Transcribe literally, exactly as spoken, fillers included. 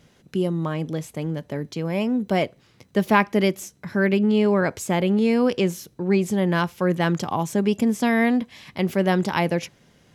be a mindless thing that they're doing, but the fact that it's hurting you or upsetting you is reason enough for them to also be concerned and for them to either